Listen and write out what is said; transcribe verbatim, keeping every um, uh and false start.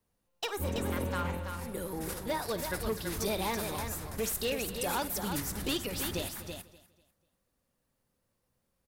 It was a disaster. No, that one's for poking dead animals. For scaring dogs, we use bigger sticks.